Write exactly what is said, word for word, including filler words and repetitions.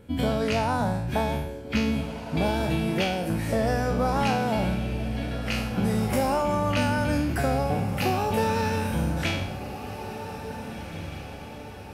거야. 말이라도 해봐. 네가 원하는 것보다